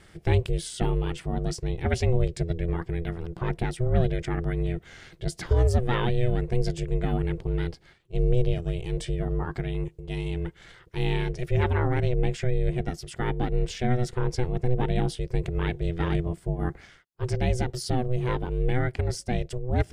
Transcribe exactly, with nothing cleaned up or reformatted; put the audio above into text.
Thank you so much for listening every single week to the Do Marketing Differently podcast. We really do try to bring you just tons of value and things that you can go and implement immediately into your marketing game. And if you haven't already, make sure you hit that subscribe button, share this content with anybody else you think it might be valuable for. On today's episode, we have American Estates with